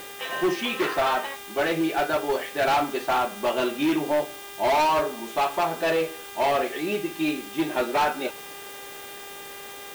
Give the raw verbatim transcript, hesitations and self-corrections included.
खुशी के साथ, बड़े ही अदब व एहतराम के साथ बगलगीर हों और मुसाफा करें। और ईद की जिन हजरात ने